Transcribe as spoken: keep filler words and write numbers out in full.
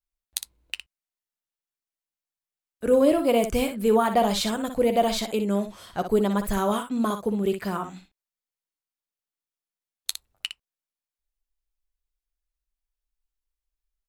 Rũĩ rũgerete thĩ wa ndaraca na kũrĩa ndaraca ĩno kwĩna matawa ma kũmũrĩka.